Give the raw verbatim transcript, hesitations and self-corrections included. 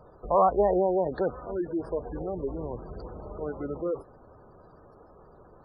Alright, yeah, yeah, yeah, good. I only do a fucking number, don't I? I've been a bit.